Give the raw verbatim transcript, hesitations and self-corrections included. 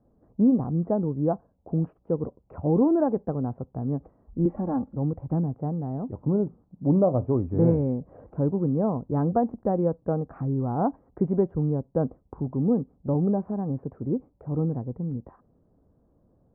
이 남자 노비와 공식적으로 결혼을 하겠다고 나섰다면 이 사랑 너무 대단하지 않나요? 야, 그러면 못 나가죠 이제. 네, 결국은요 양반집 딸이었던 가희와 그 집의 종이었던 부금은 너무나 사랑해서 둘이 결혼을 하게 됩니다.